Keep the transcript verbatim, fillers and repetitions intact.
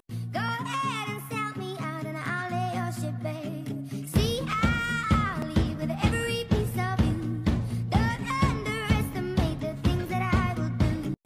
Go ahead and sell me out and I'll lay your ship bare. See, I'll leave with every piece of you. Don't underestimate the things that I will do.